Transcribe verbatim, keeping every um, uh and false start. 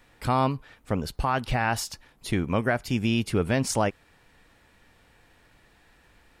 com, from this podcast to MoGraph T V to events like